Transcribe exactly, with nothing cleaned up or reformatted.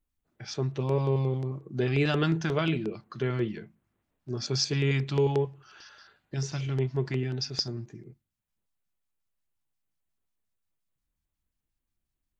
Son todos debidamente válidos, creo yo. No sé si tú piensas lo mismo que yo en ese sentido.